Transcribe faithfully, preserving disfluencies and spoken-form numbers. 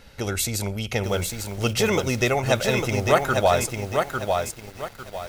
regular season weekend when season legitimately they don't have anything record-wise. Record-wise.